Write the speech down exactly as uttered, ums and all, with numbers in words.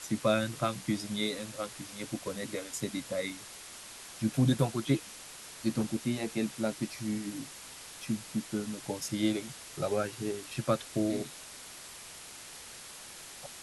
C'est pas un grand cuisinier, un grand cuisinier pour connaître les recettes détaillées. Du coup, de ton côté, de ton côté, il y a quel plat que tu, tu, tu peux me conseiller là-bas? Je ne sais pas trop.